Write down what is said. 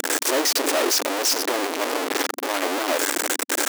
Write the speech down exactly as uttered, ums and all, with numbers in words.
face to face, and this is going to cover my life.